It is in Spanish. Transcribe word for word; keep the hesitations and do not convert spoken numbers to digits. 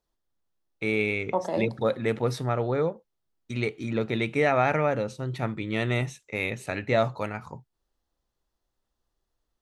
eh, Ok. le, po- le podés sumar huevo y, le, y lo que le queda bárbaro son champiñones eh, salteados con ajo.